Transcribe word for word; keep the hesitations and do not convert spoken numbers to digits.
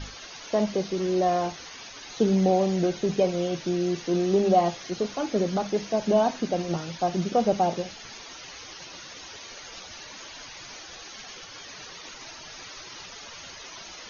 sempre sul, sul mondo, sui pianeti, sull'universo, soltanto che Battlestar Galactica mi manca. Di cosa parla?